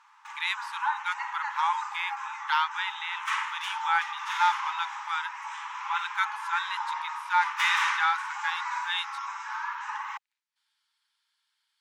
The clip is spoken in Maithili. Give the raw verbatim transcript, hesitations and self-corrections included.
ग्रेव्स रोगक प्रभाव के उलटाबै लेल ऊपरी वा निचला पलक पर पलकक शल्य चिकित्सा कयल जा सकैत अछि।